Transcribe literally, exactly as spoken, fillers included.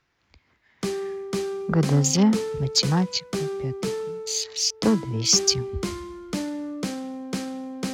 ГДЗ, математика, пятый класс, сто двести.